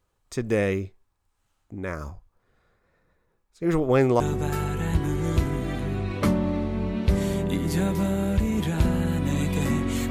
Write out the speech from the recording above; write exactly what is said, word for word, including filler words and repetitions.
today, now. So here's what Wayne Long.